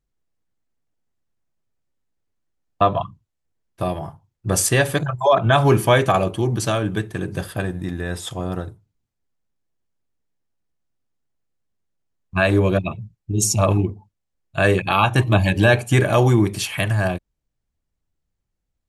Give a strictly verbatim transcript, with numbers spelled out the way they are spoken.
طبعا. طبعا، بس هي فكرة ان هو نهوا الفايت على طول بسبب البت اللي اتدخلت دي، اللي هي الصغيرة دي. ايوه جدع، لسه هقول. ايوه، قعدت تمهد لها كتير قوي وتشحنها.